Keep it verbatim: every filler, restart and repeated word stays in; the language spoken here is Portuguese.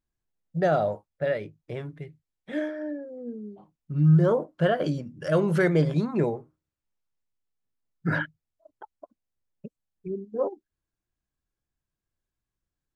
Não, peraí. M P... Não, peraí. É um vermelhinho? Não.